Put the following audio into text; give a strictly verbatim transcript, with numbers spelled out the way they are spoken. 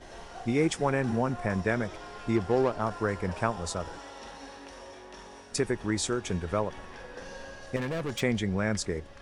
the H one N one pandemic, the Ebola outbreak and countless other. Scientific research and development. In an ever-changing landscape,